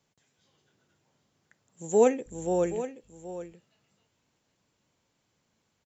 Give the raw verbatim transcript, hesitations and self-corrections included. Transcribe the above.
воль воль